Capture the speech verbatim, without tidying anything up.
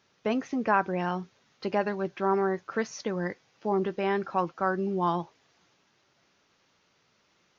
Banks and Gabriel, together with drummer Chris Stewart, formed a band called Garden Wall.